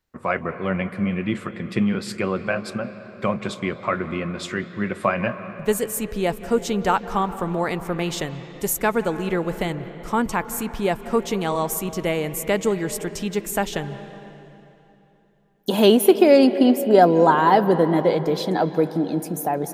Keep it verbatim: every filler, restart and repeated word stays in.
Vibrant learning community for continuous skill advancement. Don't just be a part of the industry, redefine it. Visit c p f coaching dot com for more information. Discover the leader within. Contact C P F Coaching L L C today and schedule your strategic session. Hey security peeps, we are live with another edition of Breaking Into Cybersecurity.